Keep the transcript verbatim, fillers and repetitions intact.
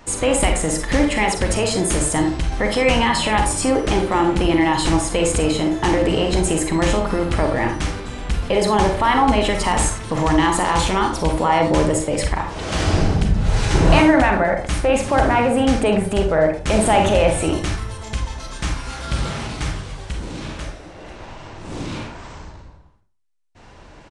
SpaceX's Crew Transportation System for carrying astronauts to and from the International Space Station under the agency's Commercial Crew Program. It is one of the final major tests before NASA astronauts will fly aboard the spacecraft. And remember, Spaceport Magazine digs deeper inside K S C.